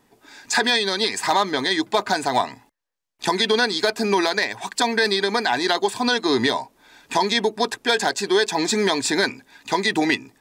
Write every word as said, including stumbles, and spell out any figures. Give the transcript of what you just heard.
참여 인원이 사만 명에 육박한 상황. 경기도는 이 같은 논란에 확정된 이름은 아니라고 선을 그으며 경기 북부 특별자치도의 정식 명칭은 경기도민,